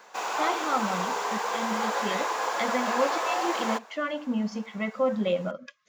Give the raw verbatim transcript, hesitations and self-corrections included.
Sad Harmony is under care as an alternative electronic music record label.